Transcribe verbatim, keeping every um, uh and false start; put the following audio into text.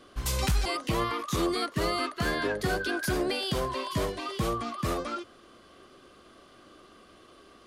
Le gars qui ne peut pas talking to me.